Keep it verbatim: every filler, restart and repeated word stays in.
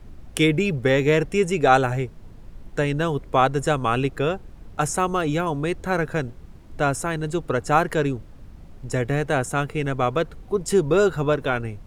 केॾी बेग़ैरतीअ जी ॻाल्हि आहे त इन उत्पाद जा मालिक असां मां इहा उमेद था रखनि त असां इन जो प्रचार करियूं, जॾहिं त असां खे इन बाबति कुझु बि ख़बर कान्हे।